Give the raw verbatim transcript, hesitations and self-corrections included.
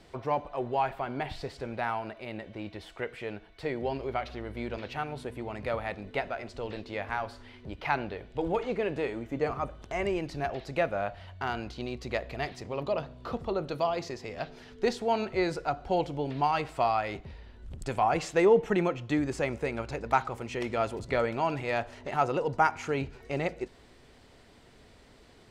I'll drop a Wi-Fi mesh system down in the description too, one that we've actually reviewed on the channel, so if you want to go ahead and get that installed into your house, you can do. But what you're going to do if you don't have any internet altogether and you need to get connected, well, I've got a couple of devices here. This one is a portable MiFi device. They all pretty much do the same thing. I'll take the back off and show you guys what's going on here. It has a little battery in it.